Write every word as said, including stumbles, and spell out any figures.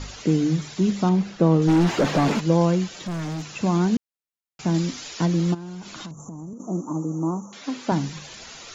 things, we found stories about Loy Chai Chuan, son Alima Hassan and Alima Hassan.